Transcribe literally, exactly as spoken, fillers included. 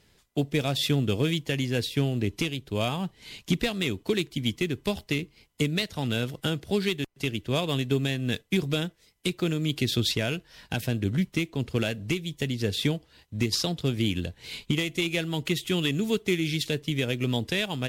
opération de revitalisation des territoires qui permet aux collectivités de porter et mettre en œuvre un projet de territoire dans les domaines urbains, économiques et sociaux afin de lutter contre la dévitalisation des centres-villes. Il a été également question des nouveautés législatives et réglementaires en matière